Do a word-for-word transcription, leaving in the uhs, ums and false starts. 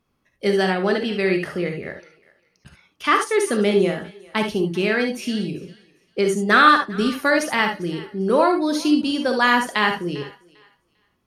is that I want to be very clear here. Caster Semenya, I can guarantee you, is not the first athlete, nor will she be the last athlete